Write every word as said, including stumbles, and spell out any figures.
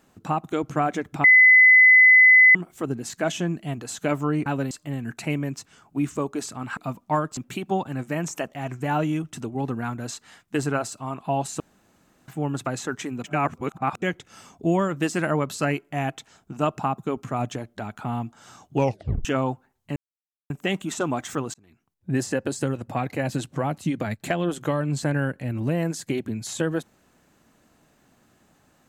The PopGo Project podcast for the discussion and discovery, highlighting and entertainment. We focus on of arts and people and events that add value to the world around us. Visit us on all social platforms by searching The Popgo Project, or visit our website at the popgo project dot com. Welcome, Joe, and thank you so much for listening. This episode of the podcast is brought to you by Keller's Garden Center and Landscaping Service.